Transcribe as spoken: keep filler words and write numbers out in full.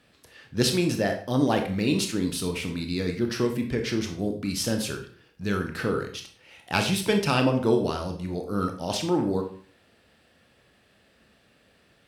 This means that unlike mainstream social media, your trophy pictures won't be censored. They're encouraged. As you spend time on Go Wild, you will earn awesome rewards.